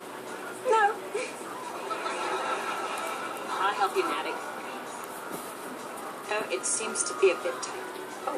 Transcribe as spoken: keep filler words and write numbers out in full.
No. I'll help you, Natty. Oh, it seems to be a bit tight. Oh.